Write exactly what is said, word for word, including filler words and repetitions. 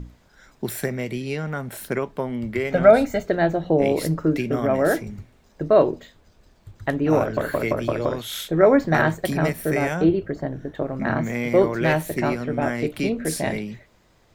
The rowing system as a whole includes the rower, the boat, and the oars. The rower's mass accounts for about eighty percent of the total mass, the boat's mass accounts for about fifteen percent,